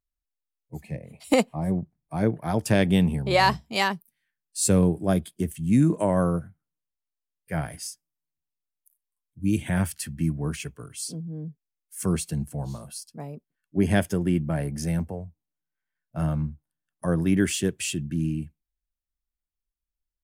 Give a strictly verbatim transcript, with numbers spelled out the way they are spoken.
Okay. I, I, I'll tag in here. Yeah. Man. Yeah. So like if you are guys, we have to be worshipers mm-hmm. first and foremost. Right. We have to lead by example. Um, our leadership should be